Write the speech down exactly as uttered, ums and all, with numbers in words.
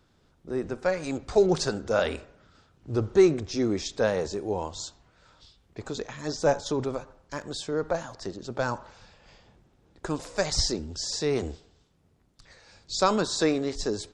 the, the very important day, the big Jewish day as it was, because it has that sort of atmosphere about it. It's about confessing sin. Some have seen it as